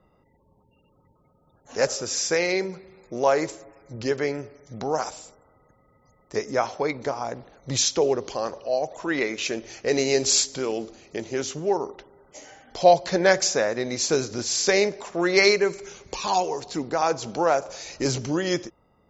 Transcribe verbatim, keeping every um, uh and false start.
That's the same life-giving breath that Yahweh God bestowed upon all creation, and He instilled in His Word. Paul connects that, and he says the same creative power through God's breath is breathed